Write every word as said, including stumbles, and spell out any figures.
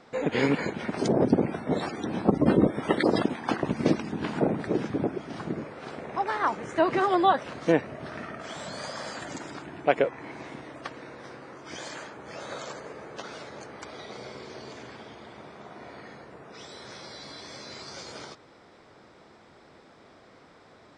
Oh wow, it's still going, look. Yeah. Back up.